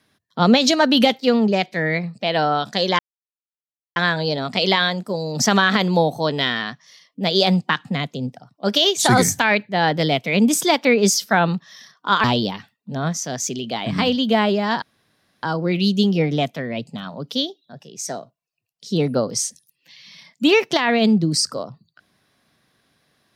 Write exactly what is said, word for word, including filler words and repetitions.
Oh, medyo mabigat yung letter, pero kailangan, you know, kailangan kong samahan mo ko na na i-unpack natin to. Okay? So Sige. I'll start the the letter. And this letter is from uh, Aya, no? So si Ligaya. Mm-hmm. Hi Ligaya. Uh, we're reading your letter right now, okay? Okay, so here goes. Dear Clara and Dusko,